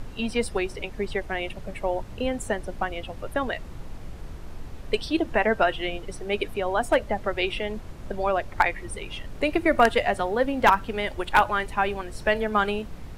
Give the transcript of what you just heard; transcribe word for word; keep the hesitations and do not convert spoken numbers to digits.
easiest ways to increase your financial control and sense of financial fulfillment. The key to better budgeting is to make it feel less like deprivation and more like prioritization. Think of your budget as a living document which outlines how you want to spend your money